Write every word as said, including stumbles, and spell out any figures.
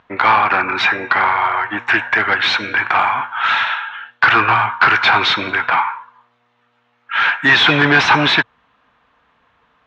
가라는 생각이 들 때가 있습니다. 그러나 그렇지 않습니다. 예수님의 삼십